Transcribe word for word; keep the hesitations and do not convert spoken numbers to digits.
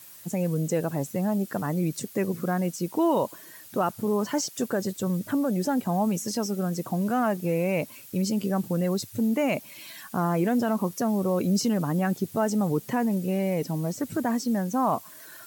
양상의 문제가 발생하니까 많이 위축되고 불안해지고 또 앞으로 사십 주까지 좀 한번 유산 경험이 있으셔서 그런지 건강하게 임신 기간 보내고 싶은데 아, 이런저런 걱정으로 임신을 마냥 기뻐하지만 못하는 게 정말 슬프다 하시면서